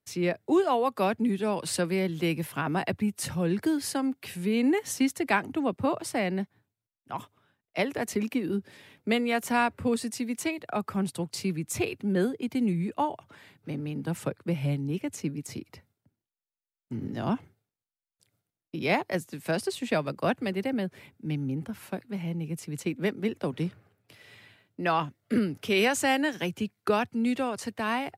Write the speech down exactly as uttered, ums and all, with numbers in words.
siger, udover godt nytår, så vil jeg lægge frem mig at blive tolket som kvinde sidste gang, du var på, Sanne. Nå, alt er tilgivet. Men jeg tager positivitet og konstruktivitet med i det nye år, medmindre folk vil have negativitet. Nå. Ja, altså det første synes jeg var godt, men det der med, medmindre folk vil have negativitet. Hvem vil dog det? Nå, kære Sanne, rigtig godt nytår til dig.